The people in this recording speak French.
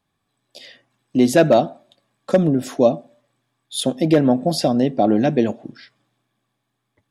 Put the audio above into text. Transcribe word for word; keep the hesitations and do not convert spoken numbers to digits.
Les abats, comme le foie, sont également concernés par le label rouge.